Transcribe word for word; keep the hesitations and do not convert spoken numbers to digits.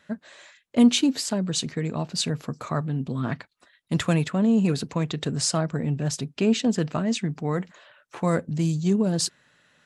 and Chief Cybersecurity Officer for Carbon Black. In twenty twenty, he was appointed to the Cyber Investigations Advisory Board for the U S